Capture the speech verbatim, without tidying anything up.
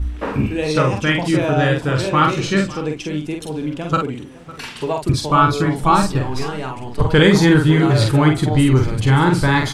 So thank you for that uh, sponsorship and sponsoring podcast. Today's interview is going to be with John Baxter.